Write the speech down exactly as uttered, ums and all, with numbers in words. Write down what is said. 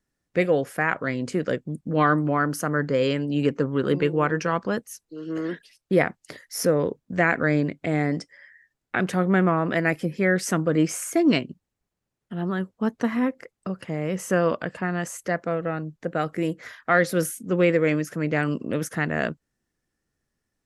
big old fat rain too, like warm, warm summer day, and you get the really big water droplets. Mm-hmm. Yeah. So that rain, and I'm talking to my mom, and I can hear somebody singing. And I'm like, what the heck? Okay. So I kind of step out on the balcony. Ours was, the way the rain was coming down, it was kind of